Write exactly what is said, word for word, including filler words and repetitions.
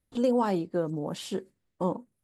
另外一个模式。嗯。